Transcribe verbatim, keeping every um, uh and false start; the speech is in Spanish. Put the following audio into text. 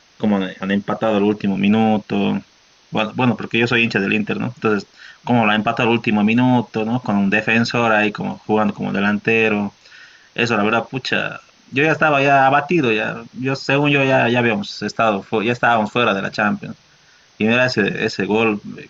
Como han, han empatado al último minuto. Bueno, bueno, porque yo soy hincha del Inter, ¿no? Entonces, como la empata al último minuto, ¿no? Con un defensor ahí como jugando como delantero. Eso, la verdad, pucha, yo ya estaba ya abatido, ya, yo según yo ya, ya habíamos estado, ya estábamos fuera de la Champions. Y mira ese, ese gol,